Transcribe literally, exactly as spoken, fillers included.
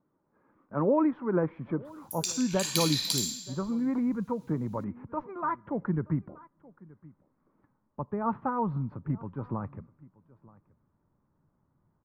And all his relationships are through that jolly stream. He doesn't really even talk to anybody. Doesn't like talking to people. But there are thousands of people just like him.